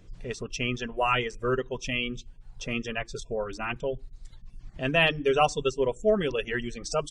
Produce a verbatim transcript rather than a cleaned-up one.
Okay, so change in Y is vertical change, change in X is horizontal. And then there's also this little formula here using subscript.